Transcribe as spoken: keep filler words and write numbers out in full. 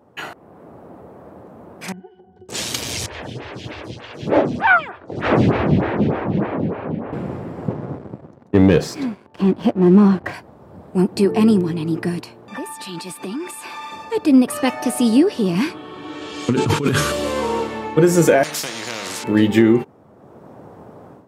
You missed. Can't hit my mark. Won't do anyone any good. This changes things. I didn't expect to see you here. What is, what is, what is this accent you have, Riju?